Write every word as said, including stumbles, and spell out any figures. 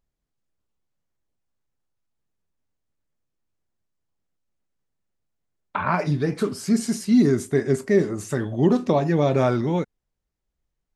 Ah, y de hecho, sí, sí, sí, este, es que seguro te va a llevar algo.